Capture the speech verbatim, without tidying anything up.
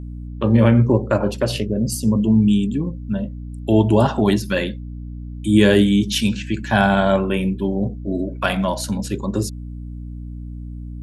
Então, minha mãe me colocava de castigando em cima do milho, né? Ou do arroz, velho. E aí tinha que ficar lendo o Pai Nosso não sei quantas